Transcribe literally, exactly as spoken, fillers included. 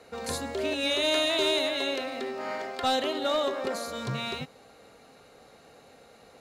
सुखिए परलोक सुहे।